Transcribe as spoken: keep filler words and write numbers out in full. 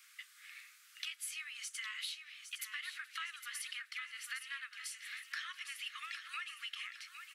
Get serious, Dash. It's better for five of us to get through this than none of us. Coughing is the only warning we get.